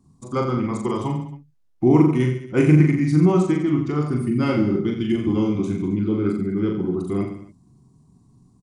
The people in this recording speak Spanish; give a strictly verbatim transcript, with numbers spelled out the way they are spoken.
plata ni más corazón, porque hay gente que te dice, no, es que hay que luchar hasta el final, y de repente yo he dudado en doscientos mil dólares que me doy por los restaurantes.